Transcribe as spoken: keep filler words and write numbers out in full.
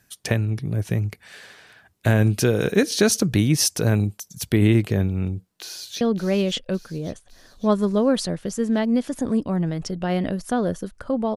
ten, I think. And uh, it's just a beast, and it's big and... pale grayish ochreous, while the lower surface is magnificently ornamented by an ocellus of cobalt